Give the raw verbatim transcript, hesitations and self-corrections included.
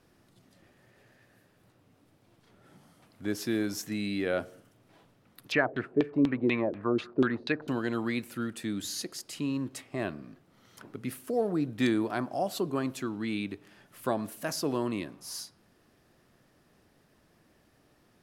This is the uh, chapter fifteen, beginning at verse thirty-six, and we're going to read through to sixteen ten. But before we do, I'm also going to read from Thessalonians.